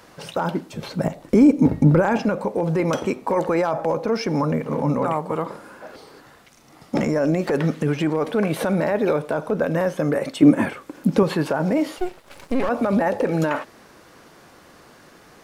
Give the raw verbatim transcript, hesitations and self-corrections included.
Stavit ću sve. I brašna, ovdje ima koliko ja potrošim, onoliko. Dobro. Jer nikad u životu nisam merila, tako da ne znam reći meru. To se zamesi i odmah metem na